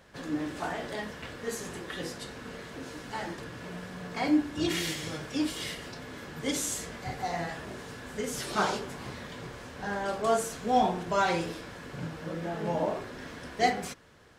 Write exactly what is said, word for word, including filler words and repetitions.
And this is the Christian. And, and if, if this, uh, this fight uh, was won by the war, that